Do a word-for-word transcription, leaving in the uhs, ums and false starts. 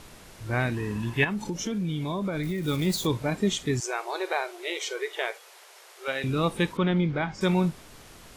بله میگم خوب شد نیما برای ادامه صحبتش به زمان برنامه اشاره کرد و الا فکر کنم این بحثمون